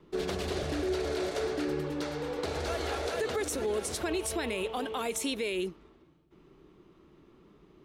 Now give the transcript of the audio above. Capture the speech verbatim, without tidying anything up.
The Brit Awards twenty twenty on I T V.